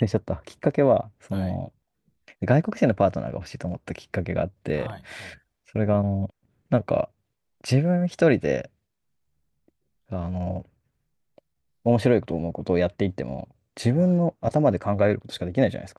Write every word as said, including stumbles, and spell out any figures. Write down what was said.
でしちゃった。きっかけは、そはい。の、外国人のパートナーが欲しいと思ったきっかけがあって、はい。それが、あの、なんか、自分一人で、あの、面白いと思うことをやっていっても、自分の頭で考えることしかできないじゃないですか。